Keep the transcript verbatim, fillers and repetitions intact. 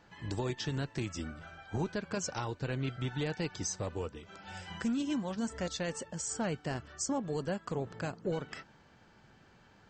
Двойчы на тыдзень. Гутарка з аўтарамі бібліятэкі «Свабоды». Кнігі можна скачаць з сайта свабода кропка орг.